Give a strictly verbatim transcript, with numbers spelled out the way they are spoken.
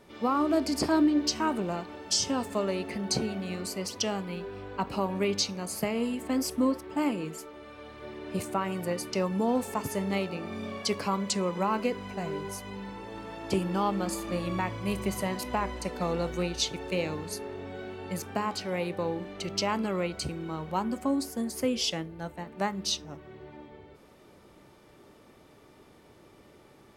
while the determined traveler cheerfully continues his journey. Upon reaching a safe and smooth place, he finds it still more fascinating to come to a rugged place, the enormously magnificent spectacle of which he feels is better able to generate him a wonderful sensation of adventure.